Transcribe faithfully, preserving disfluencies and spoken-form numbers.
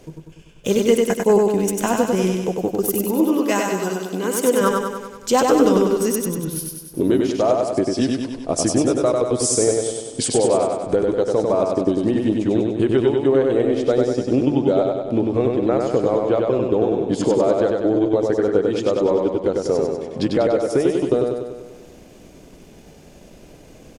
Ele destacou que o estado dele ocupa o segundo lugar do ranking nacional de abandono dos estudos. No meu estado específico, a segunda etapa do censo escolar da educação básica em dois mil e vinte e um revelou que o U R N está em segundo lugar no ranking nacional de abandono escolar, de acordo com a Secretaria Estadual de Educação. De cada cem estudantes